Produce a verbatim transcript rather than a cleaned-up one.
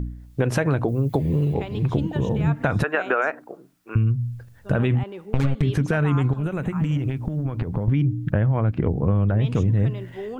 ngân sách là cũng cũng cũng, cũng, cũng tạm chấp nhận được đấy. Ừ. Tại vì thì thực ra thì mình cũng rất là thích đi những cái khu mà kiểu có Vin đấy, hoặc là kiểu uh, đấy kiểu như thế.